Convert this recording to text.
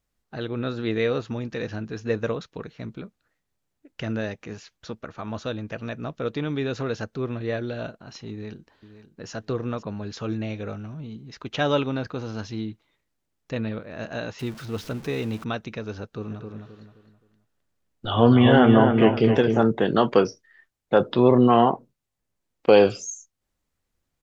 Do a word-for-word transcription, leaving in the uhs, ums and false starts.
algunos videos muy interesantes de Dross, por ejemplo, que anda, que es súper famoso del internet, ¿no? Pero tiene un video sobre Saturno y habla así del, de Saturno como el sol negro, ¿no? Y he escuchado algunas cosas así, tene- a- así pues bastante enigmáticas de Saturno. No, mira, no, qué, qué interesante, ¿no? Pues Saturno, pues.